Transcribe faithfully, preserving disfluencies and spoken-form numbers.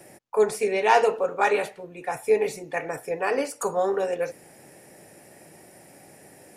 considerado por varias publicaciones internacionales como uno de los